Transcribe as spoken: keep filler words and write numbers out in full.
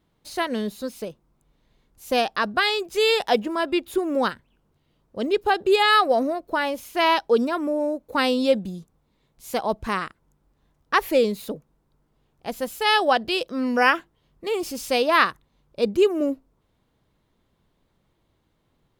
hyɛ no nso sɛ, sɛ aban gye adwuma bi to mu a, onipa biara wɔ ho kwan sɛ onya mu kwan yɛ bi, sɛ ɔpɛ a. Afei nso, ɛsɛ sɛ wɔde mmara ne nhyehyɛeɛ a ɛdi mu